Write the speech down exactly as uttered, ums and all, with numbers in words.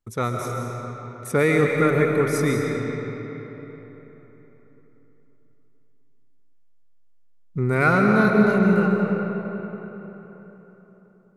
Chance सही उत्तर है कुर्सी। ना ना ना ना।